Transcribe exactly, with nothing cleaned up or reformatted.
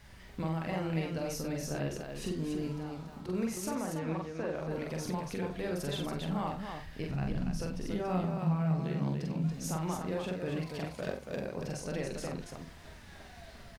Man har en middag som är så här, så här fin middag. Då missar man ju massor av olika smaker och upplevelser som man kan ha i världen. Så att jag har aldrig någonting samma. Jag köper nytt kaffe och testar det liksom.